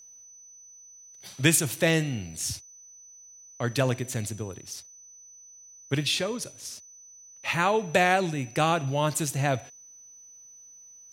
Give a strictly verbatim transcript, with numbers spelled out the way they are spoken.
This offends our delicate sensibilities. But it shows us how badly God wants us to have